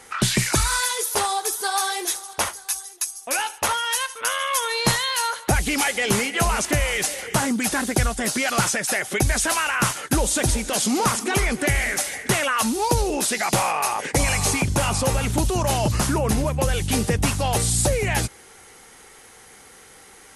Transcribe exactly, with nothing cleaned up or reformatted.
Aquí Michael Niño Vázquez para invitarte que no te pierdas este fin de semana los éxitos más calientes de la música pop. En el exitazo del futuro, lo nuevo del quintetico sigue.